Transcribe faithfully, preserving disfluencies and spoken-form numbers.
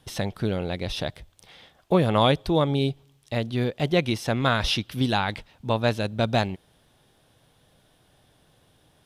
egészen különlegesek. Olyan ajtó, ami egy, egy egészen másik világba vezet be bennünk.